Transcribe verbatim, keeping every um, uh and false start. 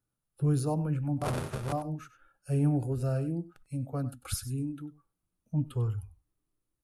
Dois homens montados a cavalos em um rodeio enquanto perseguindo um touro.